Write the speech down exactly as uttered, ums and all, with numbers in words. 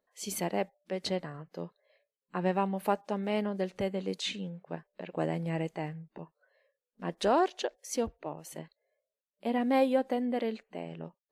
Si sarebbe cenato. Avevamo fatto a meno del tè delle cinque per guadagnare tempo, ma George si oppose. Era meglio tendere il telo.